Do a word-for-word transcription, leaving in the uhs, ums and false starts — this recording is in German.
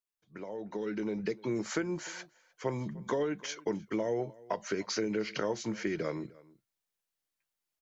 blau-goldenen Decken fünf von Gold und Blau abwechselnde Straußenfedern.